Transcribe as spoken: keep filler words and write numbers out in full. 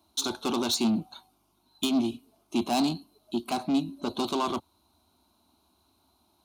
sector de zinc, indi, titani i cadmi de tota la República.